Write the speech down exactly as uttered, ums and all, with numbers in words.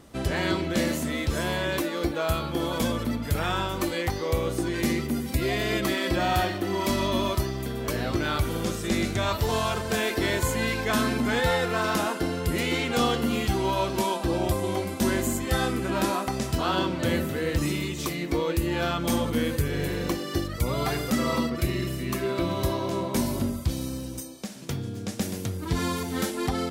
È un desiderio d'amor grande così, viene dal cuore, è una musica forte che si canterà in ogni luogo, ovunque si andrà. Mamme felici vogliamo vedere coi propri fiori.